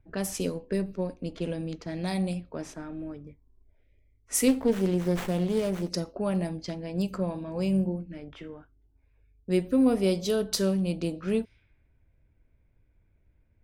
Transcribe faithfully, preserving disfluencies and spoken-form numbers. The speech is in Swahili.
Kasi ya upepo ni kilomita nane kwa saa moja. Siku zilizosalia zitakuwa na mchanganyiko wa mawingu na jua. Vipimo vya joto ni degree